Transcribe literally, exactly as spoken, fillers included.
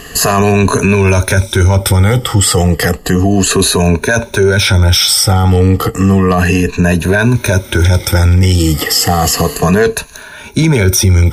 Számunk nulla kettő hatvanöt huszonkettő húsz huszonkettő, es em es számunk nulla hét negyven kettő hetvennégy száz hatvanöt, e-mail címünk